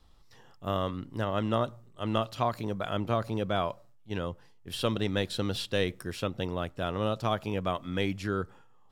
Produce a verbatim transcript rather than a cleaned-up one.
Um, now, I'm not I'm not talking about I'm talking about you know if somebody makes a mistake or something like that. I'm not talking about major